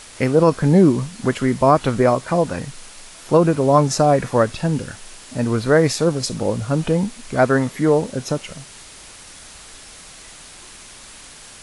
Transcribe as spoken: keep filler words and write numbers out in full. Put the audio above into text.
A little canoe, which we bought of the alcalde, floated alongside for a tender, and was very serviceable in hunting, gathering fuel, et cetera.